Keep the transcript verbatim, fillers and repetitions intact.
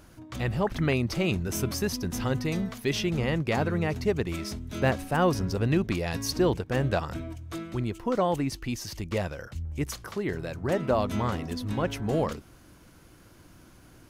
and helped maintain the subsistence hunting, fishing, and gathering activities that thousands of Inupiats still depend on. When you put all these pieces together, it's clear that Red Dog Mine is much more